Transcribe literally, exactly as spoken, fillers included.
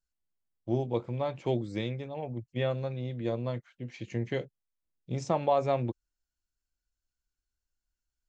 Bu bakımdan çok zengin ama bu bir yandan iyi bir yandan kötü bir şey. Çünkü insan bazen